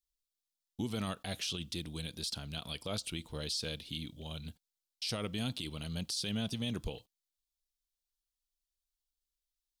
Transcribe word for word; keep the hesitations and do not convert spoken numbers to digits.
Wout van Aert actually did win it this time, not like last week where I said he won Strade Bianche when I meant to say Mathieu van der Poel.